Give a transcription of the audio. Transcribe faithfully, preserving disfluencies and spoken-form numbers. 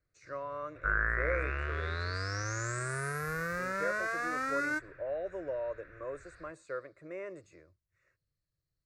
Strong and very courageous. Be careful to do according to all the law that Moses my servant commanded you.